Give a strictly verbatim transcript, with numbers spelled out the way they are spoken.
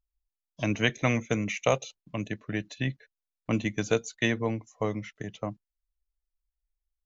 Entwicklungen finden statt, und die Politik und die Gesetzgebung folgen später.